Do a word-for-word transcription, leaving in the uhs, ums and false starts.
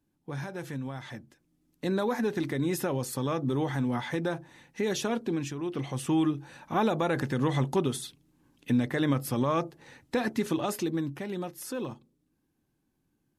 وهدف واحد. إن وحدة الكنيسة والصلاة بروح واحدة هي شرط من شروط الحصول على بركة الروح القدس. إن كلمة صلاة تأتي في الأصل من كلمة صلة،